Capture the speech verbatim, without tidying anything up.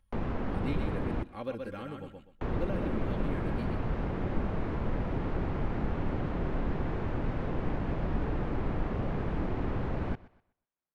அதே நேரத்தில் அவரது இராணுவம் முதலாளியின் முகாமை அணுகி